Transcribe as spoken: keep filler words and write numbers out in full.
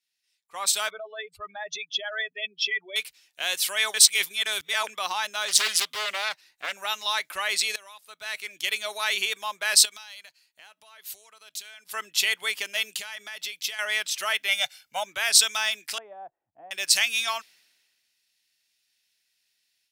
Crossed over to lead from Magic Chariot, then Chidwick. Uh, three are giving it a bell behind those is a burner and Run Like Crazy. They're off the back and getting away here. Mombasa Main out by four to the turn from Chidwick, and then came Magic Chariot straightening. Mombasa Main clear, and it's hanging on.